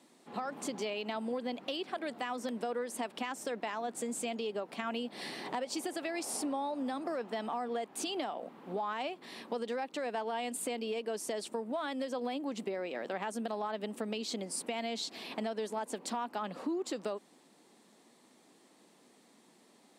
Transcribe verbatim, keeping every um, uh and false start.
Park today. Now, more than eight hundred thousand voters have cast their ballots in San Diego County, uh, but she says a very small number of them are Latino. Why? Well, the director of Alliance San Diego says, for one, there's a language barrier. There hasn't been a lot of information in Spanish, and though there's lots of talk on who to vote